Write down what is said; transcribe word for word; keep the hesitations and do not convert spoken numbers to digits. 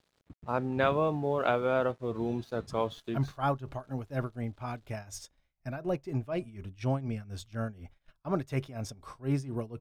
I'm never more aware of a room's acoustics. I'm proud to partner with Evergreen Podcasts, and I'd like to invite you to join me on this journey. I'm going to take you on some crazy roller